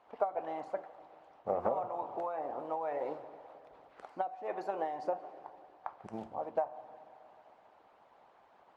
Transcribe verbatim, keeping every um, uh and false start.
Pekaga nesaka. No, no, koe, no ei. Napsee besonensa. Avita.